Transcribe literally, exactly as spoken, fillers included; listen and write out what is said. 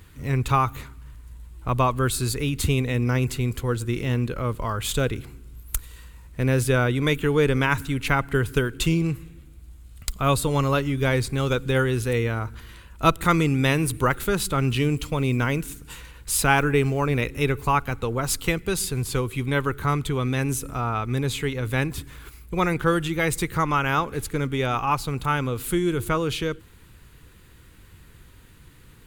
and talk about verses eighteen and nineteen towards the end of our study. And as uh, you make your way to Matthew chapter thirteen, I also want to let you guys know that there is a uh, upcoming men's breakfast on June twenty-ninth, Saturday morning at eight o'clock at the West Campus. And so if you've never come to a men's uh, ministry event, I want to encourage you guys to come on out. It's going to be an awesome time of food, of fellowship.